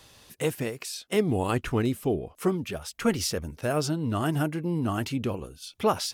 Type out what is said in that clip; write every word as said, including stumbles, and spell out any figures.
F X M Y twenty-four from just twenty-seven thousand nine hundred ninety dollars. Plus,